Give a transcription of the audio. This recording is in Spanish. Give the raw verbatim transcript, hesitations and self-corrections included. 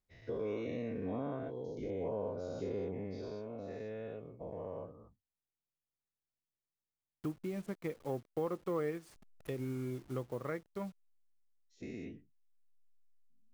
¿Tú piensas que Oporto es el, lo correcto? Sí.